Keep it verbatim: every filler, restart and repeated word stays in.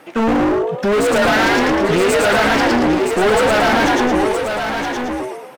to to square three square four square